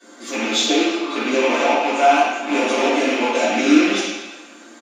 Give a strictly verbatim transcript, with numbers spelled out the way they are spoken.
for the state to be able to help with that, be able to look into what that means.